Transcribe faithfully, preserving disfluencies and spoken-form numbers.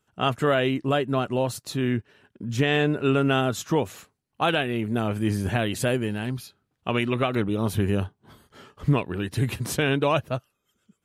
after a late-night loss to Jan Lennard Struff. I don't even know if this is how you say their names. I mean, look, I've got to be honest with you. I'm not really too concerned either.